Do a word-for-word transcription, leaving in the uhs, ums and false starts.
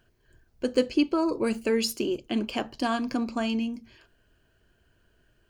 But the people were thirsty and kept on complaining.